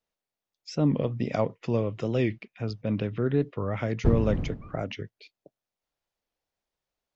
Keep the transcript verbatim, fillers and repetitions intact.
Some of the outflow of the lake has been diverted for a hydroelectric project.